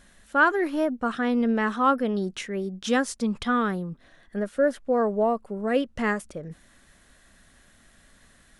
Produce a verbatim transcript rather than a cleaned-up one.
Father hid behind a mahogany tree just in time, and the first boar walked right past him.